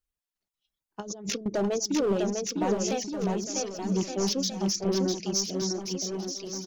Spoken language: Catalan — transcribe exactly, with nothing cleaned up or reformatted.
Els enfrontaments violents van ser difosos als telenotícies.